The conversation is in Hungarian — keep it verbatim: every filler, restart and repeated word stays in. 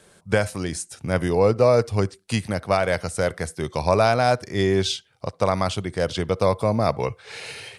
Deathlist nevű oldalt, hogy kiknek várják a szerkesztők a halálát, és a talán második Erzsébet alkalmából.